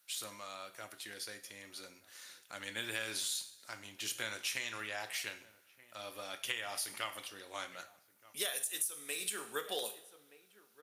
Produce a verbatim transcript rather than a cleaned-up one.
some uh, Conference U S A teams, and I mean it has, I mean, just been a chain reaction of uh, chaos and conference realignment. Yeah, it's it's a major ripple